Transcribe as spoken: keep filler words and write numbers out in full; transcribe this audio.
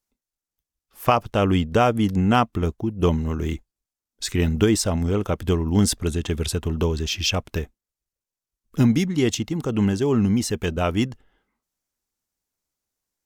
Fapta lui David n-a plăcut Domnului. Scrie în doi Samuel, capitolul unsprezece, versetul douăzeci și șapte. În Biblie citim că Dumnezeu îl numise pe David